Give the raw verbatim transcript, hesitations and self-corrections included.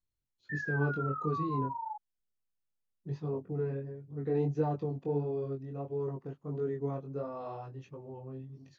sistemato qualcosina. Mi sono pure organizzato un po' di lavoro per quanto riguarda, diciamo, il